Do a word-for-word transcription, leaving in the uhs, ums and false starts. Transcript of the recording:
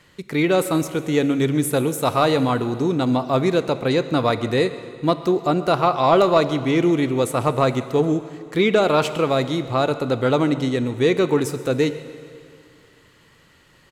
ಕ್ರೀಡಾ ಸಂಸ್ಕೃತಿಯನ್ನು ನಿರ್ಮಿಸಲು ಸಹಾಯ ಮಾಡುವುದು ನಮ್ಮ ಅವಿರತ ಪ್ರಯತ್ನವಾಗಿದೆ ಮತ್ತು ಅಂತಹ ಆಳವಾಗಿ ಬೇರೂರಿರುವ ಸಹಭಾಗಿತ್ವವು ಕ್ರೀಡಾ ರಾಷ್ಟ್ರವಾಗಿ ಭಾರತದ ಬೆಳವಣಿಗೆಯನ್ನು ವೇಗಗೊಳಿಸುತ್ತದೆ